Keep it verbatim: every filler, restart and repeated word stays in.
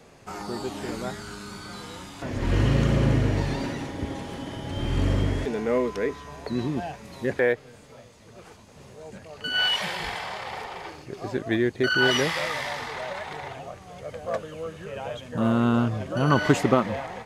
In the nose, right? Mm-hmm. Yeah. Okay. Is it videotaping right now? Uh, I don't know. Push the button.